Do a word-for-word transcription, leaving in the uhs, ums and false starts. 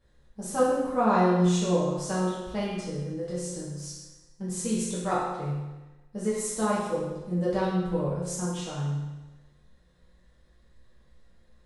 A sudden cry on the shore sounded plaintive in the distance, and ceased abruptly, as if stifled in the downpour of sunshine.